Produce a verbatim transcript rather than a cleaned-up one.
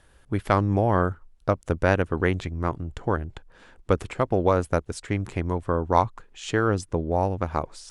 We found more up the bed of a raging mountain torrent, but the trouble was that the stream came over a rock sheer as the wall of a house.